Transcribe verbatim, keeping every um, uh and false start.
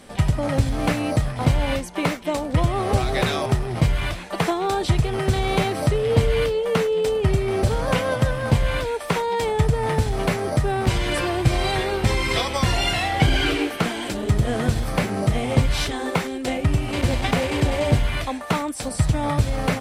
So strong.